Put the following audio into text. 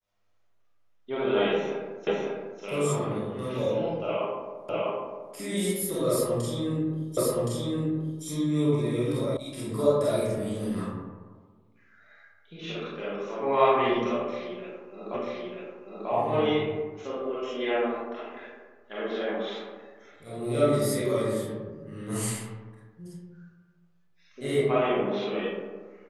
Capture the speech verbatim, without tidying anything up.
よくないですよね。そうですよね。それは。そうそう思ったら、休日とかその金、金、金曜日の夜とか一気にガーってあげてもいいのにな。飲食ってなんかそこがメリットだって聞いた。なんか、なんかあんまりそこが気に入らなかったんで、やめちゃいましたね。いや、もうやめて正解ですよ。うん。え、あまりにも面白い。